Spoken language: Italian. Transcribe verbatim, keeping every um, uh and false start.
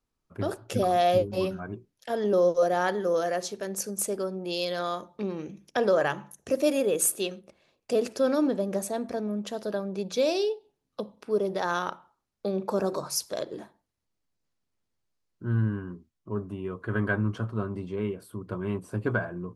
Ok, Pensiamo a tu, magari. allora, allora, ci penso un secondino. Mm, Allora, preferiresti che il tuo nome venga sempre annunciato da un D J oppure da un coro gospel? Mm, oddio, che venga annunciato da un D J, assolutamente. Sai che bello.